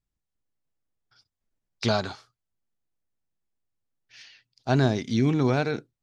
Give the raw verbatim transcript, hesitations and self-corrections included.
Claro. Ana, ¿y un lugar